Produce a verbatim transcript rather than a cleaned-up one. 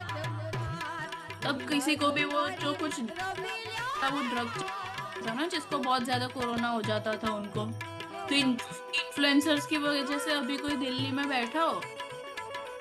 तब किसी को भी वो जो कुछ वो ड्रग था ना जिसको बहुत ज्यादा कोरोना हो जाता था उनको, तो इन्फ्लुएंसर्स की वजह से अभी कोई दिल्ली में बैठा हो